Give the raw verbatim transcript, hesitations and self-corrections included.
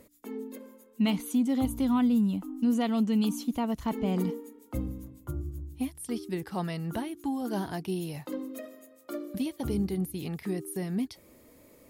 Merci de rester en ligne. Nous allons donner suite à votre appel. Herzlich willkommen bei Bura A G. Wir verbinden Sie in Kürze mit